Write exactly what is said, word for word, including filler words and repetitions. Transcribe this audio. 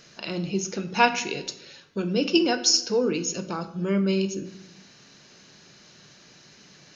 and his compatriot were making up stories about mermaids